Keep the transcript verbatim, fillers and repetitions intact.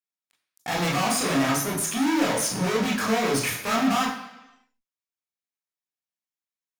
And they've also announced that ski hills will be closed from